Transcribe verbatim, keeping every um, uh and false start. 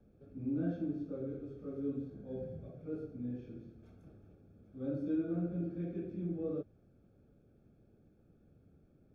Nations struggles of oppressed nations. When Sri Lankan cricket team was